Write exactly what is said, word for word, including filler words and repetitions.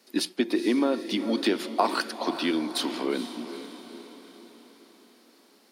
ist bitte immer die U T F acht Kodierung zu verwenden.